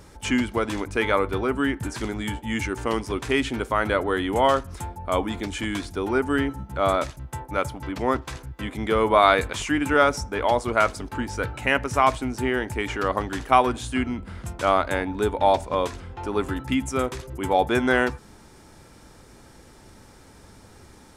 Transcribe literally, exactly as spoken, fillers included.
choose whether you want takeout or delivery. It's going to use your phone's location to find out where you are. Uh, we can choose delivery. Uh, that's what we want. You can go by a street address. They also have some preset campus options here in case you're a hungry college student uh, and live off of delivery pizza. We've all been there.